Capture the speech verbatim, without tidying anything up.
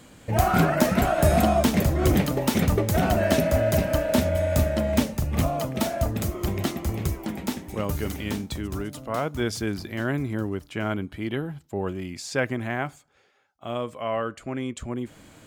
Welcome into Roots Pod. This is Aaron here with John and Peter for the second half of our twenty twenty